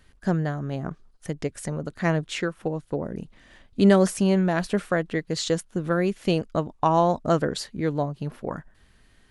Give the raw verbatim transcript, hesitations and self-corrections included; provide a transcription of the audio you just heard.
"Come now, ma'am," said Dixon with a kind of cheerful authority. "You know, seeing Master Frederick is just the very thing of all others you're longing for."